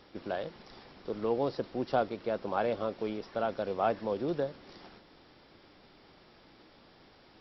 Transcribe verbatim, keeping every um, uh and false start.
Reply. तो लोगों से पूछा कि क्या तुम्हारे यहाँ कोई इस तरह का रिवाज मौजूद है।